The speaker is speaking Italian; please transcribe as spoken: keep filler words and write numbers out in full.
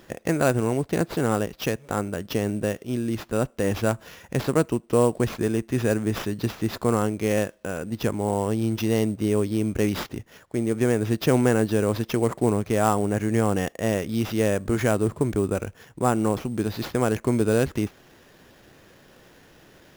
entrate in una multinazionale, c'è tanta gente in lista d'attesa e soprattutto questi dell'I T Service gestiscono anche eh, diciamo gli incidenti o gli imprevisti, quindi ovviamente se c'è un manager o se c'è qualcuno che ha una riunione e gli si è bruciato il computer, vanno subito a sistemare il computer del tizio